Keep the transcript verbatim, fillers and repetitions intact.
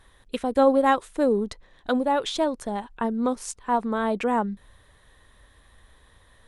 If I go without food and without shelter, I must have my dram.